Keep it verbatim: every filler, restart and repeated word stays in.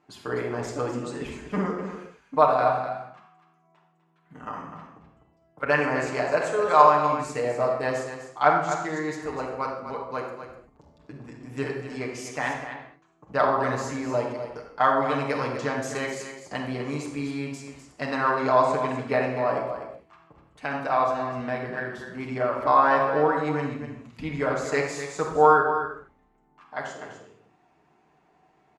It's free and I still use it. But, uh, um, but anyways, yeah, that's really all I need to say about this. I'm just curious to, like, what, what like, like, the, the, the extent that we're gonna see, like, are we gonna get, like, Gen six NVMe speeds, and then are we also gonna be getting, like, ten thousand megahertz D D R five, or even D D R six support? Actually, actually.